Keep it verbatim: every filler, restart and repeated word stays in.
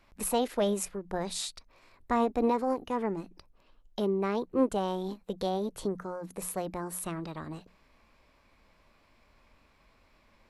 The Safeways were bushed by a benevolent government, and night and day the gay tinkle of the sleigh bells sounded on it.